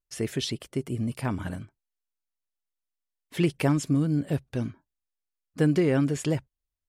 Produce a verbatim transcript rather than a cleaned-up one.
sig försiktigt in i kammaren. Flickans mun öppen, den döendes läpp